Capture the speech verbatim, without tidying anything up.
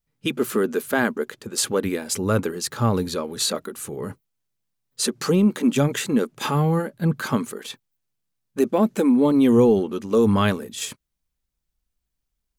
He preferred the fabric to the sweaty-ass leather his colleagues always suckered for. Supreme conjunction of power and comfort. They bought them one year old with low mileage.